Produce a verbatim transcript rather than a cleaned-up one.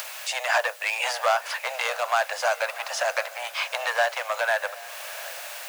shine hadafin Hizba, inda ya kamata sa karfi ta sa karfi, inda za ta yi magana da